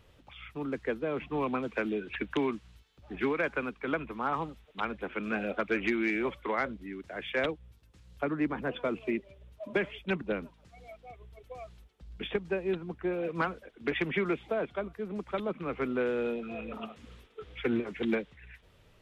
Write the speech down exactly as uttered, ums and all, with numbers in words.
شنو لك كذا وشنو معناتها سيرتو الجوارات. انا تكلمت معاهم معناتها في خاطر يجيو يفطروا عندي ويتعشاو، قالوا لي ما احناش خالصين باش نبدا باش تبدا يلزمك باش نمشيو للستاج. قال لك لازم تخلصنا في ال في ال في ال